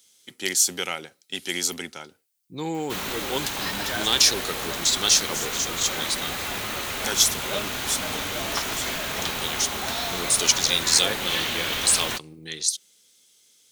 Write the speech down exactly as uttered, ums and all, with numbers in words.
пересобирали и переизобретали? Ну, он начал, как бы, допустим, начал работать, он начал, не знаю, качественно, да? Конечно. Вот, с точки зрения дизайна я писал, там, у меня есть